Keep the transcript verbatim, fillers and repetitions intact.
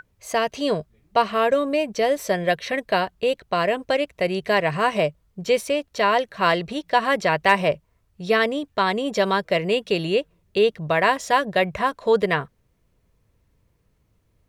साथियों, पहाड़ों में जल संरक्षण का एक पारंपरिक तरीका रहा है, जिसे चाल खाल भी कहा जाता है, यानी पानी जमा करने के लिए एक बड़ा सा गड्ढा खोदना।